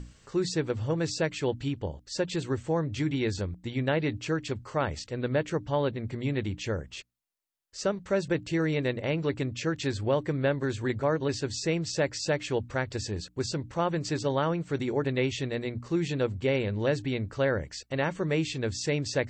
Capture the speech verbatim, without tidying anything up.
inclusive of homosexual people, such as Reform Judaism, the United Church of Christ and the Metropolitan Community Church. Some Presbyterian and Anglican churches welcome members regardless of same-sex sexual practices, with some provinces allowing for the ordination and inclusion of gay and lesbian clerics, and affirmation of same-sex